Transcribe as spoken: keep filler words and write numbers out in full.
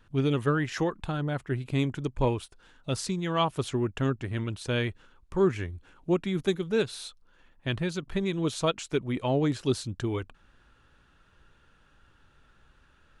Within a very short time after he came to the post, a senior officer would turn to him and say, "Pershing, what do you think of this?" And his opinion was such that we always listened to it.